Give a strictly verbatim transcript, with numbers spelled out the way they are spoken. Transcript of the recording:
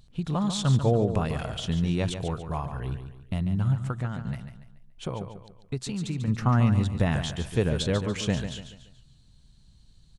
He'd lost some gold by us in the escort robbery, and not forgotten it. So, it seems he's been trying his best to fit us ever since.